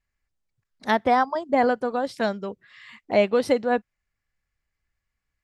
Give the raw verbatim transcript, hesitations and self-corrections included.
Até a mãe dela eu tô gostando. É, gostei do